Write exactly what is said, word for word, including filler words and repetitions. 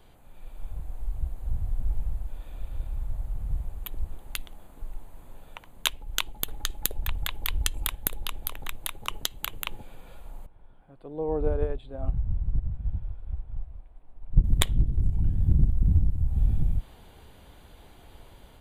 Have to lower that edge down.